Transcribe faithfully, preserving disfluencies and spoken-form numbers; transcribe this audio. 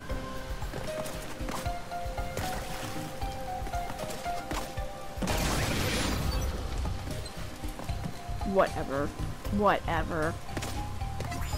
Whatever. Whatever.